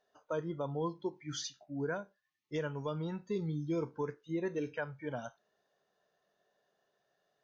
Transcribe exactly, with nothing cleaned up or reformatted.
appariva molto più sicura, era nuovamente il miglior portiere del campionato.